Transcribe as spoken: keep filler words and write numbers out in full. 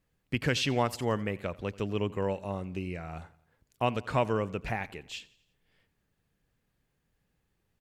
because she wants to wear makeup like the little girl on the uh, on the cover of the package.